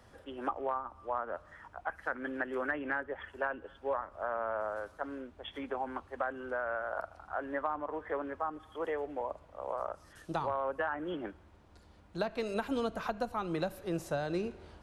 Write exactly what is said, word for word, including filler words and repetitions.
فيه مأوى وأكثر من مليوني نازح خلال أسبوع تم تشريدهم من قبل النظام الروسي والنظام السوري وداعميهم. لكن نحن نتحدث عن ملف إنساني